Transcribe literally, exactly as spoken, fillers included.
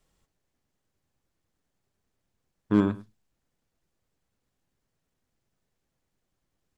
Hm.